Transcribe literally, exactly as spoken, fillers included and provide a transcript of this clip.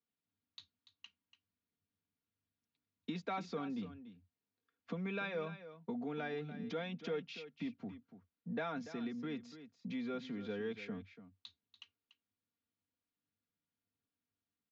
Easter Sunday. Funmilayo Ogunlaye join church people dance celebrate Jesus' resurrection.